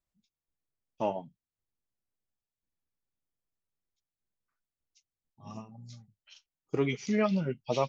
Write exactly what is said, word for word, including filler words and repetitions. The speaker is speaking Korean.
어, 아, 그러게 훈련을 받아,